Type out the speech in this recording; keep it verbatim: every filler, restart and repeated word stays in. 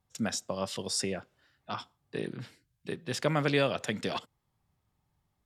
Mest bara för att se, ja, det, det, det ska man väl göra, tänkte jag.